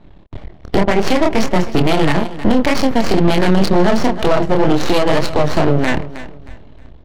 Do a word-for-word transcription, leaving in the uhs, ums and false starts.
L'aparició d'aquesta espinel·la no encaixa fàcilment amb els models actuals d'evolució de l'escorça lunar.